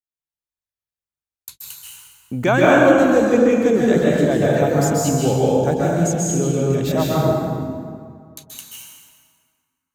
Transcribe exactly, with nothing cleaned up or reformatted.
Gano wannan birnin Kano da ake kira da Capital City Walk ta kai nisan kilomita sha huɗu.